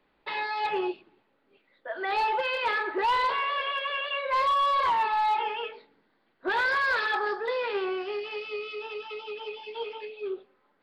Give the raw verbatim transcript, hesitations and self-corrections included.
But maybe I'm crazy, probably.